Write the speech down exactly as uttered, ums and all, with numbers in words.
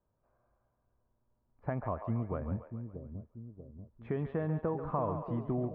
参考经文，全身都靠基督